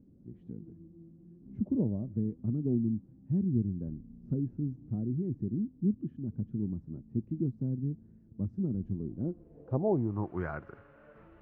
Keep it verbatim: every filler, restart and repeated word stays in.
Çukurova ve Anadolu'nun her yerinden sayısız tarihi eserin yurt dışına kaçırılmasına tepki gösterdi, basın aracılığıyla kamuoyunu uyardı.